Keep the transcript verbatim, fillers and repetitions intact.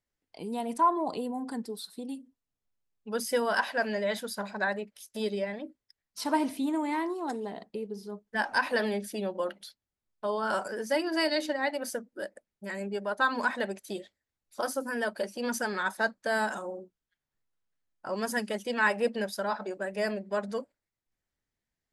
يعني طعمه ايه؟ ممكن توصفي لي؟ بصي، هو احلى من العيش والصراحه العادي كتير يعني. شبه الفينو يعني ولا ايه بالظبط؟ لا، احلى من الفينو برضه. هو زيه زي العيش العادي بس ب... يعني بيبقى طعمه احلى بكتير. خاصه لو كلتيه مثلا مع فته او او مثلا كلتيه مع جبنه، بصراحه بيبقى جامد برضه.